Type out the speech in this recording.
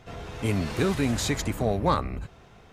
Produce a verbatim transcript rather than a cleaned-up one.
In Building sixty-four one,